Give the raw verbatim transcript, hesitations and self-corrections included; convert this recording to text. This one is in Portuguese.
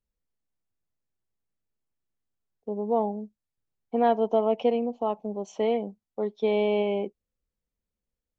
Tudo bom? Renata, eu tava querendo falar com você porque